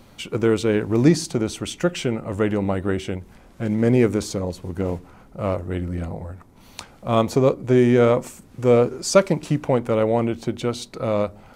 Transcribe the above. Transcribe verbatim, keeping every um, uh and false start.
There's a release to this restriction of radial migration, and many of the cells will go uh, radially outward. Um, so the, the, uh, the second key point that I wanted to just uh,